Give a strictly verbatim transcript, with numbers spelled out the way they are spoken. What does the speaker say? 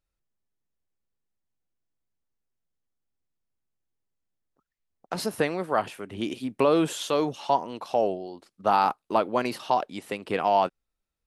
That's the thing with Rashford. He he blows so hot and cold that like when he's hot, you're thinking, oh,